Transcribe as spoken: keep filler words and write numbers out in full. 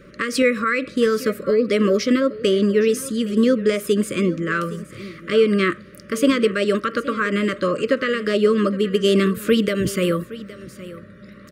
As your heart heals of old emotional pain, you receive new blessings and love. Ayun nga. Kasi nga, diba, yung katotohanan na to, ito talaga yung magbibigay ng freedom sa'yo.